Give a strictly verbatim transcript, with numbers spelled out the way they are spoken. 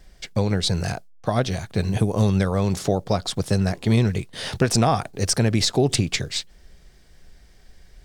owners in that project and who own their own fourplex within that community. But it's not. It's going to be school teachers.